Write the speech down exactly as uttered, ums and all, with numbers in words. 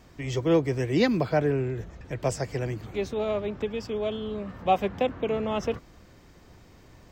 Y yo creo que deberían bajar el, el pasaje de la micro. Que suba a veinte pesos igual va a afectar, pero no va a ser